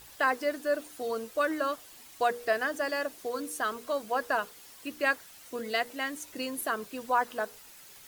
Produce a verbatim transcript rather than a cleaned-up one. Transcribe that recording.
ताजेर जर फोन पडलो पडटना जाल्यार फोन सामको वता कित्याक फुडल्यांतल्यान स्क्रीन सामकी वाट लाग